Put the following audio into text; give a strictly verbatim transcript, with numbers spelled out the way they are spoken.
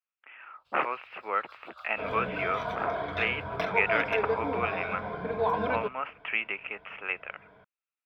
Holdsworth and Bosio played together in Hobo Lima almost three decades later.